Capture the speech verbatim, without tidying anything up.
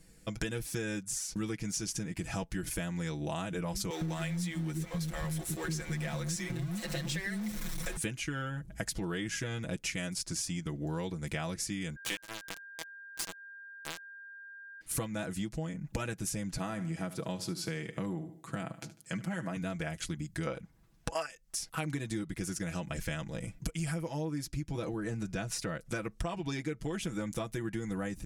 benefits, really consistent. It could help your family a lot. It also aligns you with the most powerful force in the galaxy. Adventure. Adventure, exploration, a chance to see the world and the galaxy and from that viewpoint. But at the same time, you have to also say, oh, crap, Empire might not actually be good. But I'm going to do it because it's going to help my family. But you have all these people that were in the Death Star that probably a good portion of them thought they were doing the right thing.